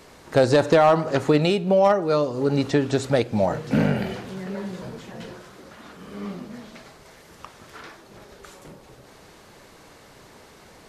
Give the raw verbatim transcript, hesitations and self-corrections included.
Because if there are, if we need more, we'll we'll need to just make more.